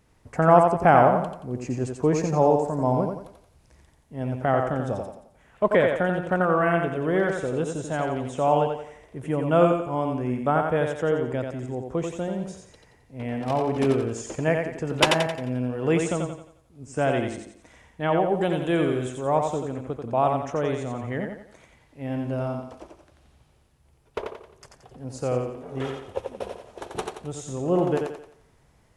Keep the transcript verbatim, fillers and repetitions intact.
turn off the power, which you just push and hold for a moment, and the power turns off. Okay, I've turned the printer around to the rear, so this is how we install it. If you'll note on the bypass tray, we've got these little push things, and all we do is connect it to the back and then release them. It's that easy. Now what we're going to do is we're also going to put the bottom trays on here, and uh, and so the, this is a little bit